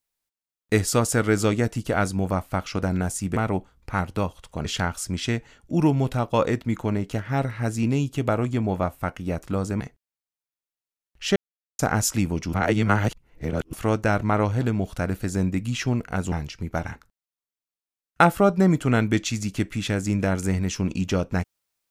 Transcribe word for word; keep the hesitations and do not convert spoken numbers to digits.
احساس رضایتی که از موفق شدن نصیب من رو پرداخت کنه شخص میشه، او رو متقاعد میکنه که هر هزینه‌ای که برای موفقیت لازمه. شش اصلی وجود و محک افراد در مراحل مختلف زندگیشون از اون رنج میبرن. افراد نمیتونن به چیزی که پیش از این در ذهنشون ایجاد نکردن